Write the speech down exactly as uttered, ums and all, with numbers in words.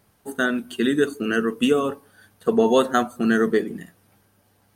گفتن کلید خونه رو بیار تا بابات هم خونه رو ببینه.